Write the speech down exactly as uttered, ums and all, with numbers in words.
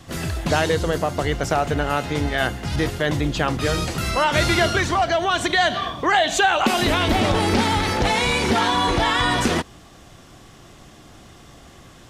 Dahil ito may papakita sa atin ng ating uh, defending champion. Mga kaibigan, please welcome once again, Rachel Alejandro!